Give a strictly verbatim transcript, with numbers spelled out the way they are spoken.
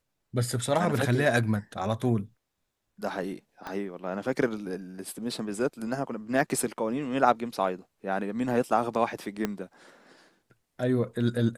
بس بصراحة انا فاكر بتخليها اجمد على طول. ده حقيقي حقيقي والله. انا فاكر ال- الاستيميشن بالذات، لان احنا كنا بنعكس القوانين ونلعب جيم صعيدة، يعني مين هيطلع اغبى واحد في الجيم ده. ايوه،